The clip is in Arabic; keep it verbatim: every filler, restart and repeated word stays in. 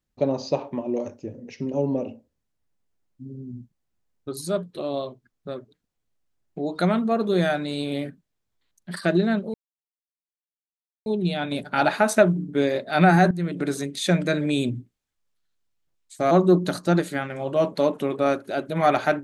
كان على الصح مع الوقت يعني، مش من أول مرة. مم. بالظبط اه بالظبط. وكمان برضو يعني خلينا نقول يعني على حسب انا هقدم البرزنتيشن ده لمين، فبرضه بتختلف يعني. موضوع التوتر ده تقدمه على حد